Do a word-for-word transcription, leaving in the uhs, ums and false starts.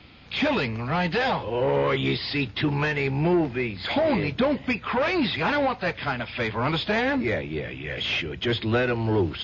Killing Rydell. Oh, you see too many movies. Tony, kid. Don't be crazy. I don't want that kind of favor, understand? Yeah, yeah, yeah, sure. Just let him loose.